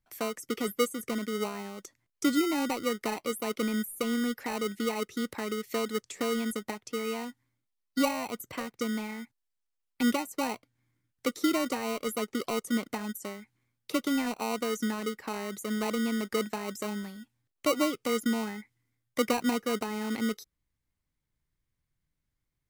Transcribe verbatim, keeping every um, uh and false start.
folks, because this is gonna be wild. Did you know that your gut is like an insanely crowded V I P party filled with trillions of bacteria? Yeah, it's packed in there. And guess what? The keto diet is like the ultimate bouncer, kicking out all those naughty carbs and letting in the good vibes only. But wait, there's more. The gut microbiome and the